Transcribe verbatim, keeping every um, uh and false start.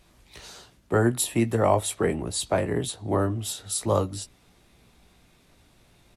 Birds feed their offspring with spiders, worms, slugs.